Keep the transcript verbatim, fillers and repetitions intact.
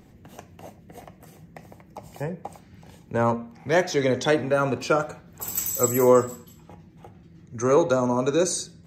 Okay. Now, next you're going to tighten down the chuck of your drill down onto this.